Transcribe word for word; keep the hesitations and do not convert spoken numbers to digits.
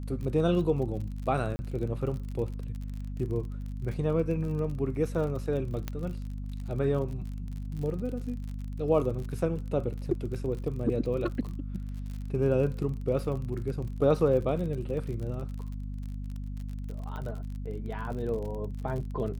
metían algo como con pan adentro, que no fuera un postre. Tipo, imagínate tener una hamburguesa, no sé, del McDonald's, a medio morder así. Lo guardan, aunque sea en un tupper. Siento que esa cuestión me haría todo el asco. Tener adentro un pedazo de hamburguesa, un pedazo de pan en el refri, me da asco. No, no, eh, ya, pero pan con